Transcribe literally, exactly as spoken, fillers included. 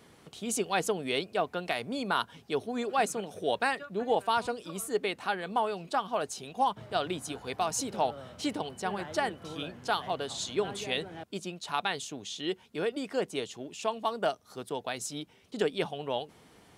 提醒外送员要更改密码，也呼吁外送的伙伴，如果发生疑似被他人冒用账号的情况，要立即回报系统，系统将会暂停账号的使用权，一经查办属实，也会立刻解除双方的合作关系。记者叶宏荣